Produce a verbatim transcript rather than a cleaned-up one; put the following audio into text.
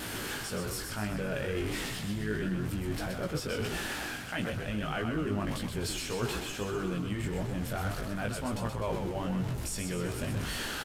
So it's kind of a year in review type episode. Kind of. And, you know, I really want to keep this short, shorter than usual, in fact. And I just want to talk about one singular thing.